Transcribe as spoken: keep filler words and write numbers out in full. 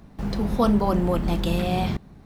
ทุกคนบ่นหมดแหละแก